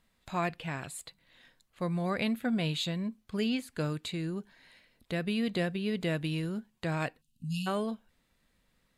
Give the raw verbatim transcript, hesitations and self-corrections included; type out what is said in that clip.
podcast. For more information, please go to w w w dot well